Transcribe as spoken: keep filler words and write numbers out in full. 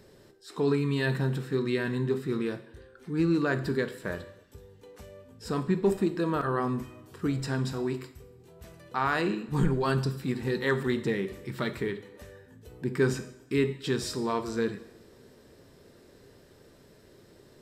Scolemia, acantrophilia, and endophilia really like to get fed. Some people feed them around three times a week. I would want to feed it every day if I could, because it just loves it.